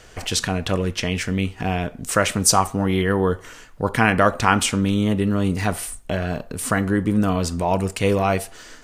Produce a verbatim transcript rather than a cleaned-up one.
It just kind of totally changed for me. Uh, freshman, sophomore year were, were kind of dark times for me. I didn't really have uh, a friend group, even though I was involved with K-Life.